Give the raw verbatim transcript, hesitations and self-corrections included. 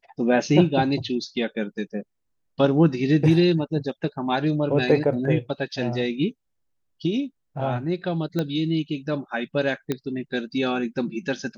तो वैसे ही गाने चूज किया करते थे। पर वो धीरे धीरे मतलब जब तक हमारी उम्र में होते आएंगे तो हमें करते। भी पता चल हाँ जाएगी कि हाँ गाने का मतलब ये नहीं कि एकदम हाइपर एक्टिव तूने कर दिया और एकदम भीतर से